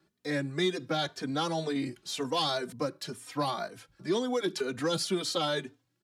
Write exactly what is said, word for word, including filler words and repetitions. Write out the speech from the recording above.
and made it back to not only survive, but to thrive. The only way to, to address suicide